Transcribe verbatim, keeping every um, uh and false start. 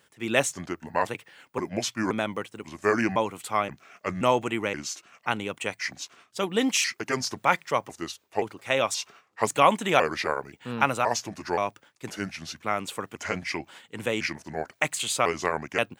to be less than diplomatic, but it must be remembered that it was a very amount of time and nobody raised any objections. So Lynch, against the backdrop of this total chaos, has gone to the Irish Army mm. and has asked them to draw up contingency plans for a potential invasion of the North, exercise Armageddon.